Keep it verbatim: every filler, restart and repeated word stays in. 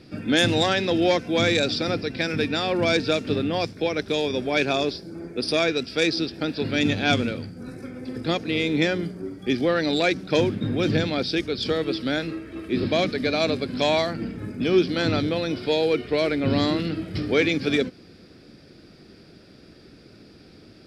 Men line the walkway as Senator Kennedy now rides up to the north portico of the White House, the side that faces Pennsylvania Avenue. Accompanying him, he's wearing a light coat. With him are Secret Service men. He's about to get out of the car. Newsmen are milling forward, crowding around, waiting for the